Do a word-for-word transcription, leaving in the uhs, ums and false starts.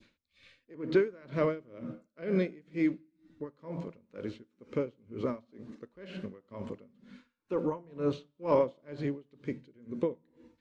It would do that, however, only if he were confident, that is, if the person who was asking the question were confident, that Romulus was as he was depicted in the book.